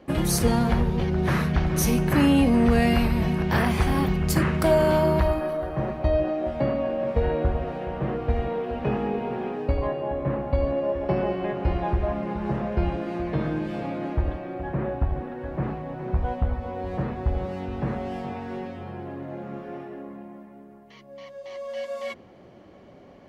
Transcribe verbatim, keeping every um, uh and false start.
Slow, take me where I had to go.